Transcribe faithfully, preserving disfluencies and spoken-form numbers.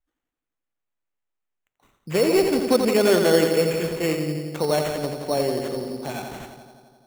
Vegas has put together a very interesting collection of players over the past